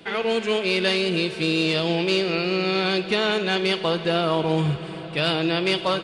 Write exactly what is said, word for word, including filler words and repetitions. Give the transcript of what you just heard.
يعرج إليه في يوم كان مقداره كان مقداره